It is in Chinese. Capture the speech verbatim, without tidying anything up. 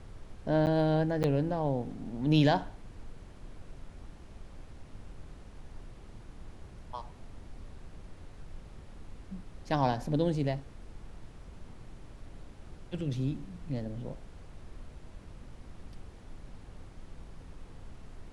呃，那就轮到你了。好，想好了，什么东西呢？有主题，应该怎么说？